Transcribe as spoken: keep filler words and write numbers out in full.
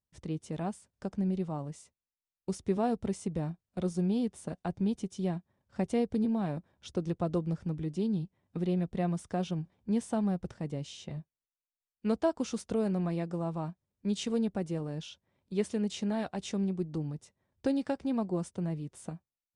в третий раз, как намеревалась. Успеваю про себя, разумеется, отметить я, хотя и понимаю, что для подобных наблюдений время, прямо скажем, не самое подходящее. Но так уж устроена моя голова, ничего не поделаешь, если начинаю о чем-нибудь думать, то никак не могу остановиться.